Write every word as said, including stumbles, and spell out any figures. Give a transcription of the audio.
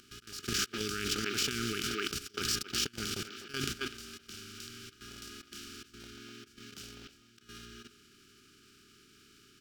control range of motion, weight, weight, flexibility of the head.